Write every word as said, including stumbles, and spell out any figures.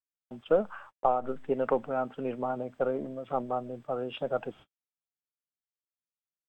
පාද තියෙන රූප යන්ත්‍ර නිර්මාණය කිරීම සම්බන්ධයෙන් පරීක්ෂණ කටයුතු